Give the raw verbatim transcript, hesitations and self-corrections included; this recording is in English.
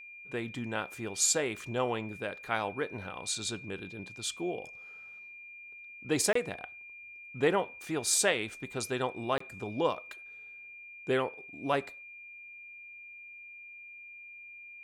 they do not feel safe knowing that Kyle Rittenhouse is admitted into the school. They say that. They don't feel safe because they don't like the look. They don't like